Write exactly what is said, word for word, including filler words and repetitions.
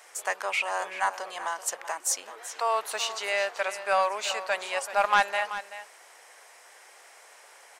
z tego, że NATO nie ma akceptacji. To, co się dzieje teraz w Białorusi, to nie jest normalne.